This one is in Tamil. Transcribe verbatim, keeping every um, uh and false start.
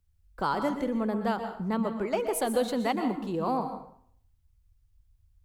காதல் திருமணம் தான், நம்ம பிள்ளைங்க சந்தோஷம் தானே முக்கியம்.